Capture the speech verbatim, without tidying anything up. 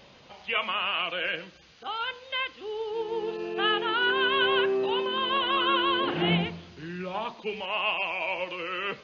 Chiamare donna giusta la comare la comare